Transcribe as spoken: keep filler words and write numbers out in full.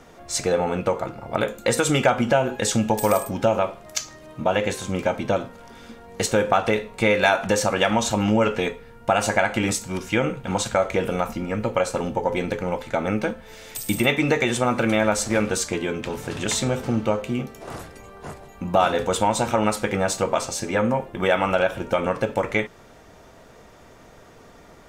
Así que de momento calma, ¿vale? Esto es mi capital, es un poco la putada, ¿vale? Que esto es mi capital. Esto de Pate, que la desarrollamos a muerte para sacar aquí la institución. Hemos sacado aquí el renacimiento para estar un poco bien tecnológicamente. Y tiene pinta que ellos van a terminar la serie antes que yo, entonces yo sí me junto aquí. Vale, pues vamos a dejar unas pequeñas tropas asediando y voy a mandar el ejército al norte porque...